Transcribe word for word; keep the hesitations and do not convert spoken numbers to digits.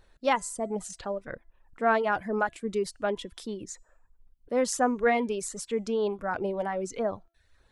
"Yes," said Missus Tulliver, drawing out her much-reduced bunch of keys. "There's some brandy Sister Dean brought me when I was ill."